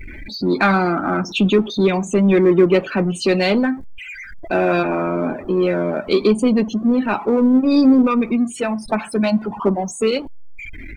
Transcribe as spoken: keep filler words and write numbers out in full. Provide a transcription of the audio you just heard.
qui un, un studio qui enseigne le yoga traditionnel. Euh, et, euh, et essaye de t'y tenir à au minimum une séance par semaine pour commencer.